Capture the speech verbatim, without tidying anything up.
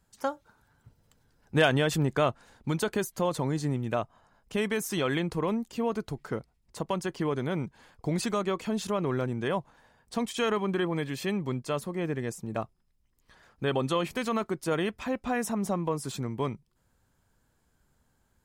네, 안녕하십니까. 문자캐스터 정의진입니다. 케이비에스 열린 토론 키워드 토크. 첫 번째 키워드는 공시가격 현실화 논란인데요. 청취자 여러분들이 보내주신 문자 소개해드리겠습니다. 네, 먼저 휴대전화 끝자리 팔팔삼삼 번 쓰시는 분.